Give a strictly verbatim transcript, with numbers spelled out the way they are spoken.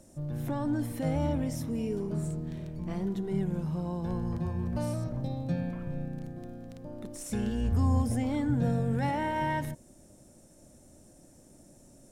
From the Ferris wheels and mirror halls, but seagulls in the raft.